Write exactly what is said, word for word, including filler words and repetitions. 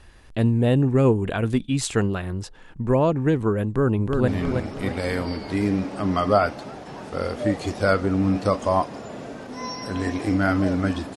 And men rode out of the eastern lands, broad river and burning plain. إلى يوم الدين. أما بعد ففي كتاب المنتقى للإمام المجد